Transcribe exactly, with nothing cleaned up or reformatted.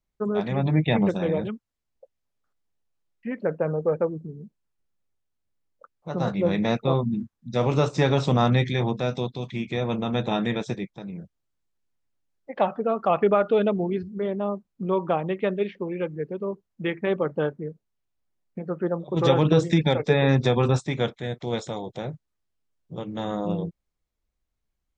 तो मतलब गाने ठीक वाने में क्या ठीक मजा लगता है आएगा? गाने। ठीक लगता है मेरे को, ऐसा कुछ नहीं है। तो पता नहीं भाई, मतलब मैं तो हाँ। जबरदस्ती अगर सुनाने के लिए होता है तो तो ठीक है, वरना मैं गाने वैसे देखता नहीं हूँ। ये काफी का, काफी बार तो है ना मूवीज में है ना, लोग गाने के अंदर ही स्टोरी रख देते हैं, तो देखना ही पड़ता है फिर। नहीं तो फिर हमको वो थोड़ा स्टोरी जबरदस्ती मिस करते करते हैं, पड़ती है। जबरदस्ती करते हैं तो ऐसा होता है, वरना हम्म।